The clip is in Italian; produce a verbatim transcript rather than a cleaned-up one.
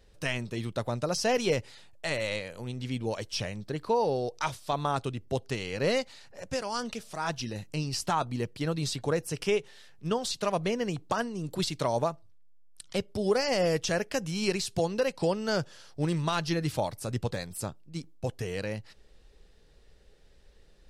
di tutta quanta la serie. È un individuo eccentrico, affamato di potere, però anche fragile e instabile, pieno di insicurezze, che non si trova bene nei panni in cui si trova, eppure cerca di rispondere con un'immagine di forza, di potenza, di potere.